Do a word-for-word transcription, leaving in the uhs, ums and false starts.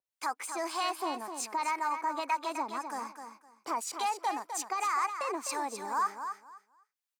特殊兵装の力のおかげだけじゃなく、タシケントの力あっての勝利よ。